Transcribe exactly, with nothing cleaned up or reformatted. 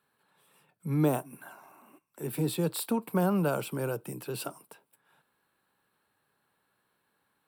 Men det finns ju ett stort men där som är rätt intressant.